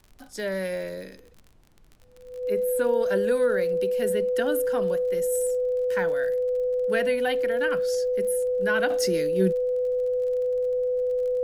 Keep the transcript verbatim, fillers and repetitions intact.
uh, it's so alluring because it does come with this power, whether you like it or not. It's not up to you. You